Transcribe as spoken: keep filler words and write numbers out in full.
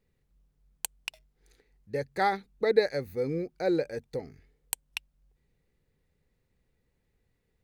Ɖeka kpe ɖe eve ŋu ele etɔ̃.